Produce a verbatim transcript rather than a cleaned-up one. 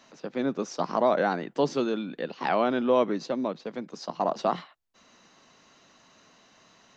سفينة الصحراء يعني تقصد ال- الحيوان اللي هو بيسمى بسفينة الصحراء، صح؟